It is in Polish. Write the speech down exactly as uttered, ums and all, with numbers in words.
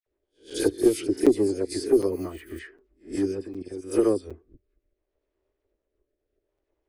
Przez pierwszy tydzień zapisywał Maciuś, ile wynika z drodze.